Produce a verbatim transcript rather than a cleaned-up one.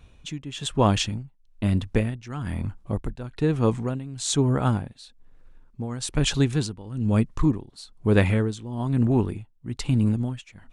Judicious washing and bad drying are productive of running sore eyes, more especially visible in white poodles, where the hair is long and woolly, retaining the moisture.